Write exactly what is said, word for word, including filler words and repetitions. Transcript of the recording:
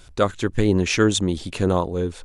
Doctor Payne assures me he cannot live.